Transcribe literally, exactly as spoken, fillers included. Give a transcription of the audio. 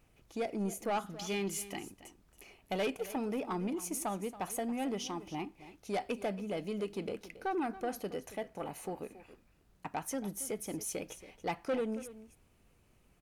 qui a une histoire bien distincte. Elle a été fondée en mille six cent huit par Samuel de Champlain, qui a établi la ville de Québec comme un poste de traite pour la fourrure. À partir du dix-septième siècle, la colonie